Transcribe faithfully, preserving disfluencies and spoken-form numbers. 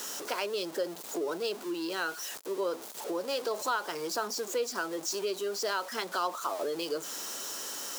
概念跟国内不一样。如果国内的话，感觉上是非常的激烈，就是要看高考的那个